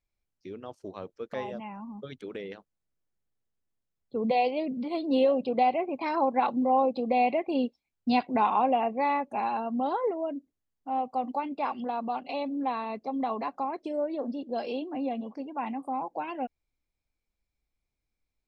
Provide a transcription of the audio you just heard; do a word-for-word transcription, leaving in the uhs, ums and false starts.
kiểu nó phù hợp với cái Bài nào hả? với cái chủ đề không? Chủ đề thì thấy nhiều, chủ đề đó thì tha hồ rộng rồi, chủ đề đó thì nhạc đỏ là ra cả mớ luôn. Ờ, còn quan trọng là bọn em là trong đầu đã có chưa, ví dụ chị gợi ý mà giờ nhiều khi cái bài nó khó quá rồi.